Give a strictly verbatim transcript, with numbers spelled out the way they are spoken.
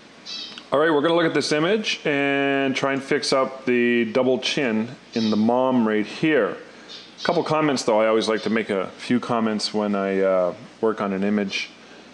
All right, we're gonna look at this image and try and fix up the double chin in the mom right here. A couple comments though, I always like to make a few comments when I uh, work on an image.